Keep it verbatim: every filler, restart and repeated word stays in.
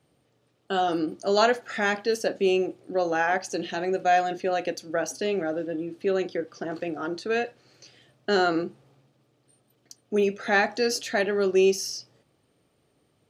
Um, a lot of practice at being relaxed and having the violin feel like it's resting rather than you feel like you're clamping onto it. Um, when you practice, try to release